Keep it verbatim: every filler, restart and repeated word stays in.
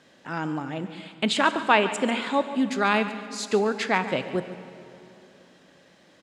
online. And Shopify, it's going to help you drive store traffic with